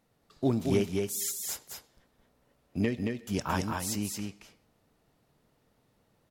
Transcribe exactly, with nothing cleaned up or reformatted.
Und jetzt nicht, nicht die einzig